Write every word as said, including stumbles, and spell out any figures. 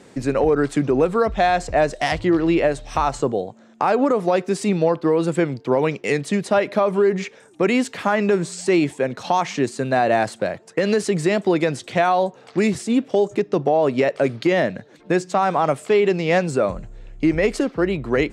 in order to deliver a pass as accurately as possible. I would have liked to see more throws of him throwing into tight coverage, but he's kind of safe and cautious in that aspect. In this example against Cal, we see Polk get the ball yet again, this time on a fade in the end zone. He makes a pretty great